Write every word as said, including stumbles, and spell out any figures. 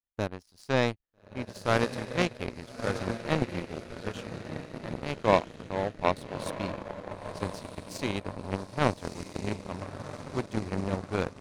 That is to say, he decided to vacate his present enviable position and make off with all possible speed, since he could see that the encounter with the newcomer would do him no good.